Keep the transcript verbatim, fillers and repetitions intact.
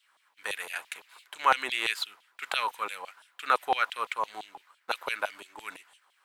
mbele yake. Tumwamini Yesu, tutaokolewa, tunakuwa watoto wa Mungu na kwenda mbinguni.